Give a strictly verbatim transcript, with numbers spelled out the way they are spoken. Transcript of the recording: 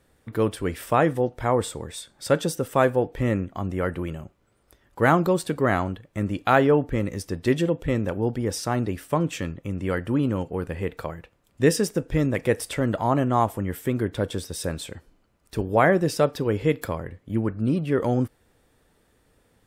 go to a five volt power source, such as the five volt pin on the Arduino. Ground goes to ground, and the I O pin is the digital pin that will be assigned a function in the Arduino or the H I D card. This is the pin that gets turned on and off when your finger touches the sensor. To wire this up to a H I D card, you would need your own